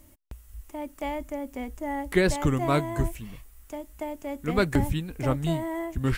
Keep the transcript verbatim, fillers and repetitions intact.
Qu'est-ce que le MacGuffin? Le MacGuffin, Jamy, tu me